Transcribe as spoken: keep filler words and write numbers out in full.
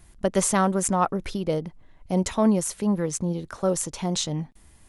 But the sound was not repeated, and Tonia's fingers needed close attention.